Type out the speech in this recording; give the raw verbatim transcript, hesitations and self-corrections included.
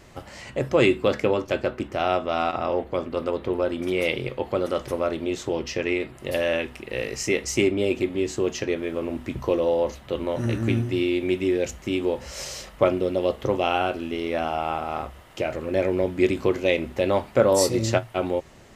E poi qualche volta capitava, o quando andavo a trovare i miei, o quando andavo a trovare i miei suoceri, eh, che- eh, sia, sia i miei che i miei suoceri avevano un piccolo orto, no? E Mm. quindi mi divertivo quando andavo a trovarli. A... Chiaro, non era un hobby ricorrente, no? Però Sì. diciamo